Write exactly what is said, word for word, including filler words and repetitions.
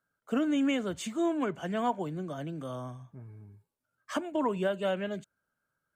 그런 의미에서 지금을 반영하고 있는 거 아닌가. 음. 함부로 이야기하면은